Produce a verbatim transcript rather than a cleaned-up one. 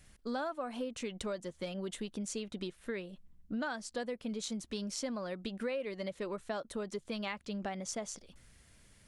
Love or hatred towards a thing which we conceive to be free must, other conditions being similar, be greater than if it were felt towards a thing acting by necessity.